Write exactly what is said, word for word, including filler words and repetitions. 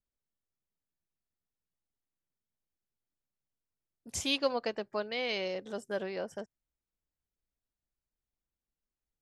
Sí, como que te pone los nerviosas.